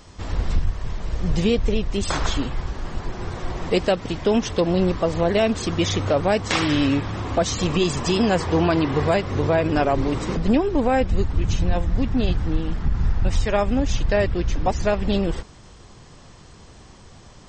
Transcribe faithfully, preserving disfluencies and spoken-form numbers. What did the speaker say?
две-три тысячи. Это при том, что мы не позволяем себе шиковать, и почти весь день нас дома не бывает, бываем на работе. Днем бывает выключено, в будние дни, но все равно считают очень по сравнению с